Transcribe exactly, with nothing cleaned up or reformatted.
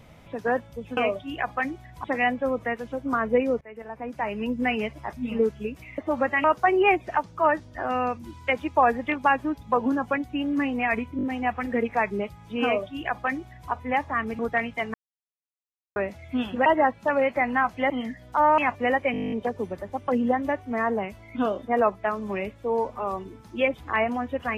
सगळं जसं आहे की आपण सगळ्यांचं होत आहे तसंच माझंही होत आहे, ज्याला काही टायमिंग नाहीयेत ऍब्सोल्युटली सोबत. आणि पण येस ऑफकोर्स त्याची पॉझिटिव्ह बाजू बघून आपण तीन महिने अडीच तीन महिने आपण घरी काढलेत, जे आहे की आपण आपल्या फॅमिली होत आणि त्यांना किंवा जास्त वेळ त्यांना आपल्या आपल्याला त्यांच्यासोबत असा पहिल्यांदाच मिळालाय या लॉकडाऊनमुळे. So yes I am also trying